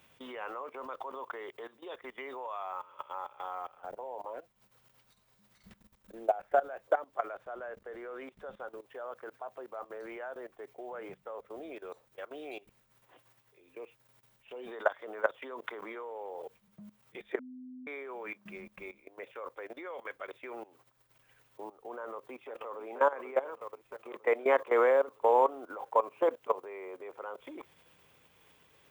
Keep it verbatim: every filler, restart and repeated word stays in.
día, ¿no? Yo me acuerdo que el día que llego a, a, a Roma, la sala estampa, la sala de periodistas, anunciaba que el Papa iba a mediar entre Cuba y Estados Unidos. Y a mí, yo soy de la generación que vio ese video y que, que me sorprendió, me pareció un, un, una noticia extraordinaria que tenía que ver con los conceptos de, de Francisco.